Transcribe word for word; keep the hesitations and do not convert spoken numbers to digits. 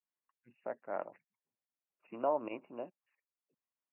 Nossa, cara. Finalmente, né?